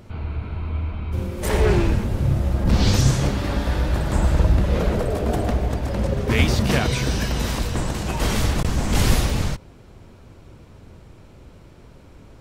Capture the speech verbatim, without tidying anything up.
Base captured.